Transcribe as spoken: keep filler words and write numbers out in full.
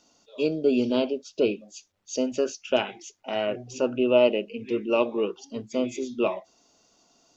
In the United States, census tracts are subdivided into block groups and census blocks.